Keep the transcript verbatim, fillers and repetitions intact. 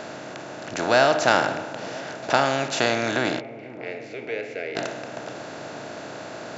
Joel Tan, Pan Cheng Lui, and Zubir Said.